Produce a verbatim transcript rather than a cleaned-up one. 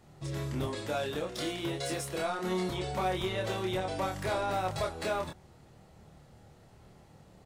Но в далекие те страны не поеду я пока, пока.